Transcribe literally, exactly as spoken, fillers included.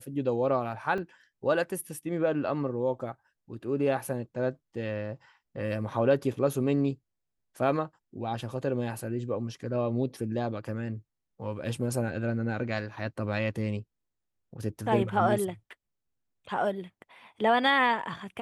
عارفين يدوروا على الحل، ولا تستسلمي بقى للامر الواقع وتقولي احسن الثلاث محاولات يخلصوا مني، فاهمه؟ وعشان خاطر ما يحصليش بقى مشكله واموت في اللعبه كمان، وما بقاش مثلا قادره ان انا ارجع للحياه الطبيعيه تاني وتفضلي طيب محمسه. هقولك هقولك لو انا